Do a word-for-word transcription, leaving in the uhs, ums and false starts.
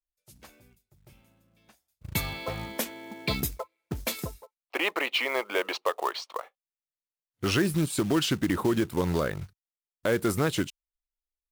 Три причины для беспокойства. Жизнь все больше переходит в онлайн. А это значит,